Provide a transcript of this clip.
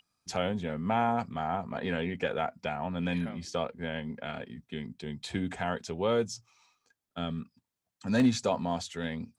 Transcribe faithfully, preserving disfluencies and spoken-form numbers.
tones, you know, ma, ma, ma, you know, you get that down, and then yeah. you start going, uh, you're doing, doing two character words. Um, and then you start mastering